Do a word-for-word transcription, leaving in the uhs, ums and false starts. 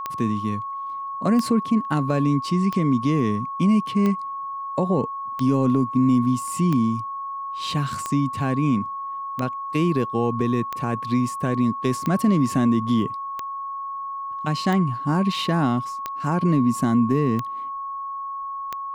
گفته دیگه. آرن سورکین اولین چیزی که میگه اینه که آقا دیالوگ نویسی شخصی ترین و غیر قابل تدریس ترین قسمت نویسندگیه. قشنگ هر شخص، هر نویسنده